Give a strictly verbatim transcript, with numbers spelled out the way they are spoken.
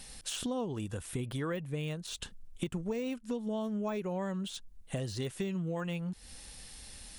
Slowly the figure advanced. It waved the long white arms as if in warning.